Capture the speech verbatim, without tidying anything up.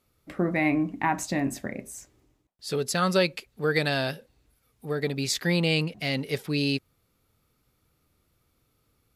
improving abstinence rates. So it sounds like we're gonna we're gonna be screening, and if we